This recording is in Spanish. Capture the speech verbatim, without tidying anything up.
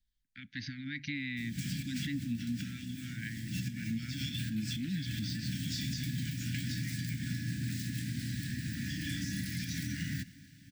A pesar de que cuenten con tanta agua eh, por el mar en las colinas, pues es...